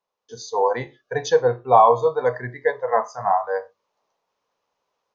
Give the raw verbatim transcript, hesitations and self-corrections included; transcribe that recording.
successori riceve il plauso della critica internazionale.